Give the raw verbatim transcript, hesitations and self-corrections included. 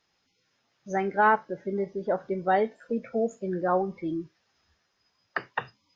Sein Grab befindet sich auf dem Waldfriedhof in Gaunting.